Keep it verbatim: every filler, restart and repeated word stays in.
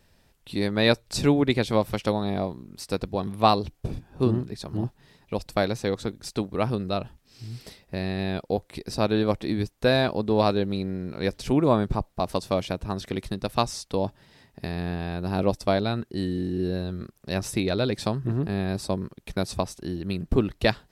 Men jag tror det kanske var första gången jag stötte på en valphund mm. liksom. Mm. Rottweilers är ju också stora hundar. Mm. Eh, och så hade vi varit ute och då hade min, jag tror det var min pappa, fått för sig att han skulle knyta fast då eh, den här rottweilern i, i en sele liksom, mm. eh, som knöts fast i min pulka.